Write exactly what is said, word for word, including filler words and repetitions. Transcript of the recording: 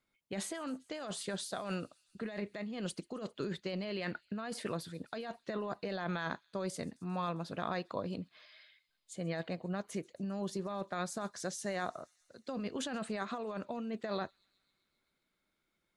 Ja se on teos, jossa on kyllä erittäin hienosti kudottu yhteen neljän naisfilosofin ajattelua, elämää toisen maailmansodan aikoihin. Sen jälkeen, kun natsit nousi valtaan Saksassa. Ja Tommi Usanovia haluan onnitella